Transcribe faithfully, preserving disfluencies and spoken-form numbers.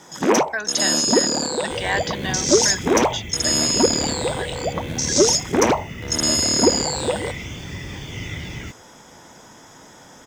protested the Gatineau privilege that needed to be